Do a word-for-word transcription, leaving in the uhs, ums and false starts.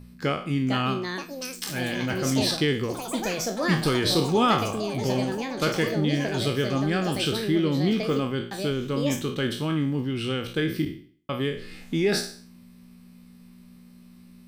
Kaina, Kaina na Kamińskiego. I to jest obłada. I to jest obłada, bo tak jak mnie zawiadamiano przed chwilą, Milko nawet do mnie tutaj dzwonił, mówił, że w tej chwili jest